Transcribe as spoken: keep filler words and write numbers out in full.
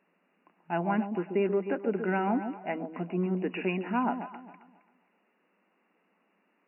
I want to stay rooted to the ground and continue to train hard.